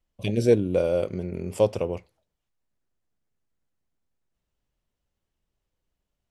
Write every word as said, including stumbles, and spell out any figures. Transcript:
كان نزل آه، من فترة برضه.